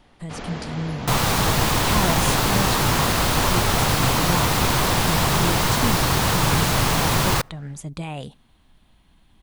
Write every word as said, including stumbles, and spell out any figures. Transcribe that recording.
has continued. Victims a day.